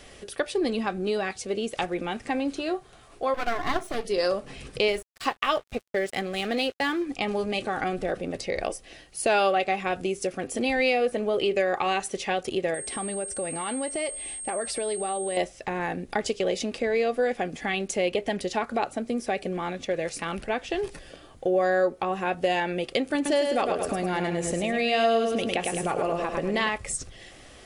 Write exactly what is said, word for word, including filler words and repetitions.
subscription, then you have new activities every month coming to you. Or what I'll also do is cut out pictures and laminate them, and we'll make our own therapy materials. So like I have these different scenarios, and we'll either, I'll ask the child to either tell me what's going on with it. That works really well with um, articulation carryover if I'm trying to get them to talk about something so I can monitor their sound production. Or I'll have them make inferences about what's going on in the scenarios, make guesses about what will happen next.